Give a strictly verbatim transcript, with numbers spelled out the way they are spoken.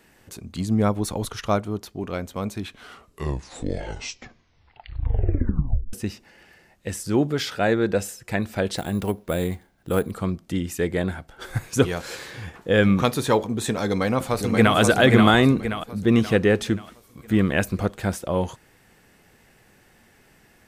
in diesem Jahr, wo es ausgestrahlt wird, zweitausenddreiundzwanzig, äh, vorhast. Dass ich es so beschreibe, dass kein falscher Eindruck bei Leuten kommt, die ich sehr gerne habe. So. Ja. Ähm, du kannst es ja auch ein bisschen allgemeiner fassen. Genau, also allgemein genau, bin ich ja der Typ, wie im ersten Podcast auch,